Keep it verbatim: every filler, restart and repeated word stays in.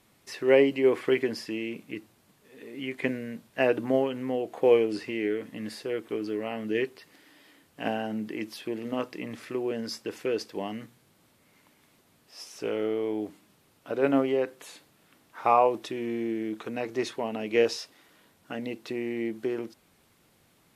This radio frequency, it you can add more and more coils here in circles around it, and it will not influence the first one. So I don't know yet how to connect this one. I guess I need to build